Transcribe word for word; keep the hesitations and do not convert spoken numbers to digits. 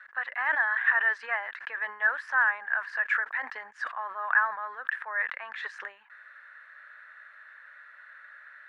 But Anna had as yet given no sign of such repentance, although Alma looked for it anxiously.